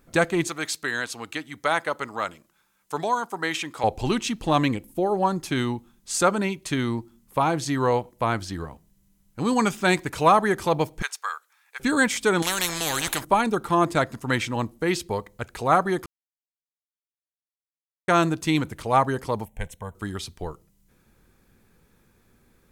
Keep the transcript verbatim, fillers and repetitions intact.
decades of experience and will get you back up and running. For more information, call Palucci Plumbing at four one two, seven eight two, five zero five zero. And we want to thank the Calabria Club of Pittsburgh. If you're interested in learning more, you can find their contact information on Facebook at Calabria Club. On the team at the Calabria Club of Pittsburgh for your support.